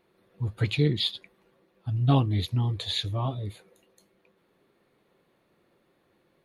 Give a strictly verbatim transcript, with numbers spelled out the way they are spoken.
were produced, and none is known to survive.